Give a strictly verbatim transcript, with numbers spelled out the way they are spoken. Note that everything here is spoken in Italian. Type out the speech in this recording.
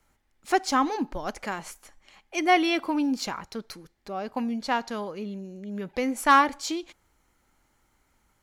facciamo un podcast. E da lì è cominciato tutto, è cominciato il, il mio pensarci.